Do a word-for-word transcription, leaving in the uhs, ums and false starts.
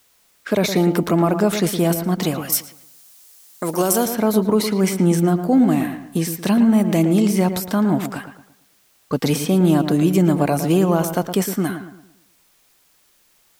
Хорошенько проморгавшись, я осмотрелась. В глаза сразу бросилась незнакомая и странная до нельзя обстановка. Потрясение от увиденного развеяло остатки сна.